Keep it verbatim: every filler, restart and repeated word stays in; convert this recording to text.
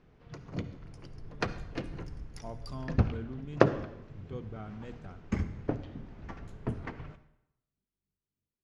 ọ̀kan pẹ̀lú méjì dọ́gba mẹ́ta.